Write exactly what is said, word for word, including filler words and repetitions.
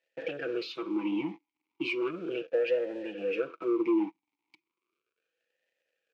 tinc amb mi sort Maria i Joan li posa un videojoc a l'ordinador.